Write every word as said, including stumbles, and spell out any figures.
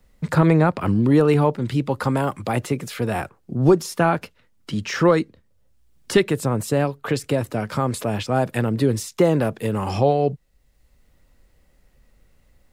coming up. I'm really hoping people come out and buy tickets for that. Woodstock, Detroit, tickets on sale, chrisgeth.com slash live. And I'm doing stand-up in a whole